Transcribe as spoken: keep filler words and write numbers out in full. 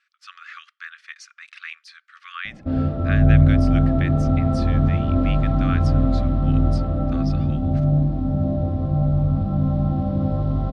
some of the health benefits that they claim to provide, and then we're going to look a bit into the vegan diet and also what does a whole